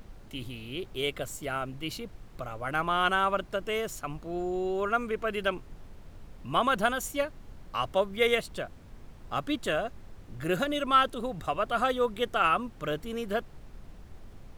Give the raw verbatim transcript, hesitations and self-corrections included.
तिः एकस्यां दिशि प्रवणमाना वर्तते, सम्पूर्णं विपदिदम्, मम धनस्य अपव्ययश्च, अपि च गृहनिर्मातुः भवतः योग्यतां प्रतिनिधत्।